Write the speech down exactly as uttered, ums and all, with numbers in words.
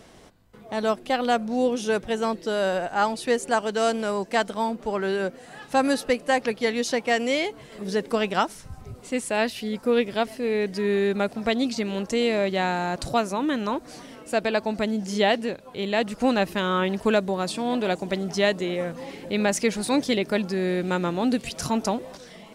Alors Carla Bourges présente à Ansuès-la-Redonne au cadran pour le fameux spectacle qui a lieu chaque année. Vous êtes chorégraphe ? C'est ça, je suis chorégraphe de ma compagnie que j'ai montée euh, il y a trois ans maintenant. Ça s'appelle la compagnie Diade. Et là, du coup, on a fait un, une collaboration de la compagnie Diade et, euh, et Masque et Chaussons, qui est l'école de ma maman depuis trente ans.